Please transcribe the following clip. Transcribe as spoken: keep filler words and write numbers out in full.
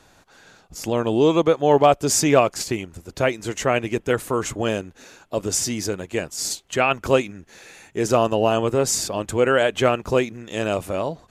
Let's learn a little bit more about the Seahawks team that the Titans are trying to get their first win of the season against. John Clayton is on the line with us on Twitter at John Clayton N F L.